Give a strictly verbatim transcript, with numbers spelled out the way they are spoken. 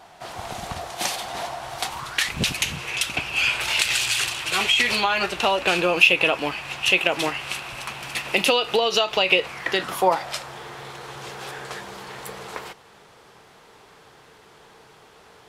I'm shooting mine with the pellet gun. Go and shake it up more. Shake it up more. Until it blows up like it did before.